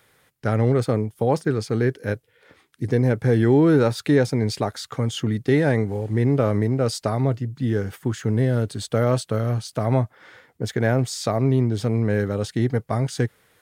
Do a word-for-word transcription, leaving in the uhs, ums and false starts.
Der er nogen, der sådan forestiller sig lidt, at i den her periode, der sker sådan en slags konsolidering, hvor mindre og mindre stammer, de bliver fusioneret til større og større stammer. Man skal nærmest sammenligne det sådan med, hvad der skete med banksektoren